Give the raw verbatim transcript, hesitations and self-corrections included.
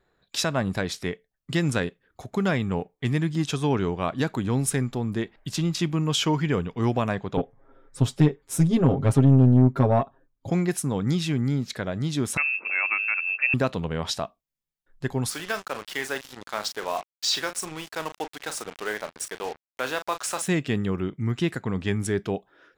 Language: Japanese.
記者団に対して、現在国内のエネルギー貯蔵量が約よんせんトンでいちにちぶんの消費量に及ばないこと、そして次のガソリンの入荷は今月のにじゅうににちからにじゅうさんにちだと述べました。で、このスリランカの経済危機に関してはしがつむいかのポッドキャストでも取り上げたんですけど、ラジャパクサ政権による無計画の減税と